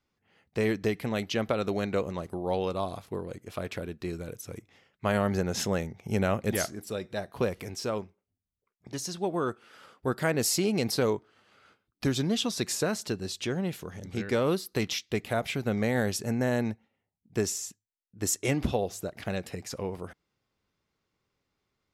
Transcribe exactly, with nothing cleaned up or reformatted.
They they can like jump out of the window and like roll it off. Where like if I try to do that, it's like my arm's in a sling. You know, it's yeah. it's like that quick. And so this is what we're we're kind of seeing. And so there's initial success to this journey for him. There. He goes, they they capture the mares, and then this this impulse that kind of takes over.